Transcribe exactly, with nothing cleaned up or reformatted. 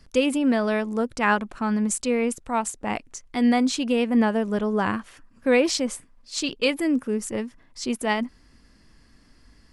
Daisy Miller looked out upon the mysterious prospect, and then she gave another little laugh. "Gracious, she is inclusive," she said.